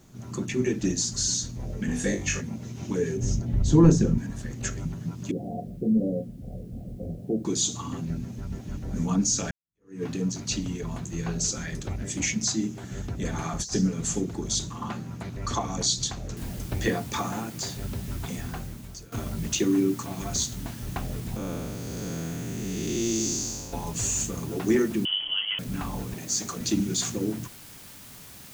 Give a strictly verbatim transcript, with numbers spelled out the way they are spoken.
computer disks manufacturing with solar cell manufacturing. You have to focus on, on the one side, area density, on the other side, on efficiency. You have similar focus on cost per part and uh, material cost. Uh, of uh, what we're doing right now is a continuous flow.